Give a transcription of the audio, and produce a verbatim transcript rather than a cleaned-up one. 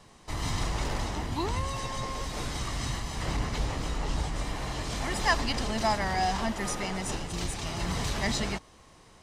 We're just gonna get to live out our uh, Hunter's fantasies in this game. We actually get